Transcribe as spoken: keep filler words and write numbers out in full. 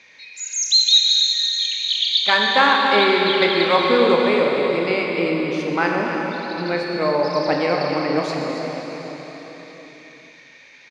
Canta el petirrojo europeo que tiene en su mano nuestro compañero Ramón Elosa.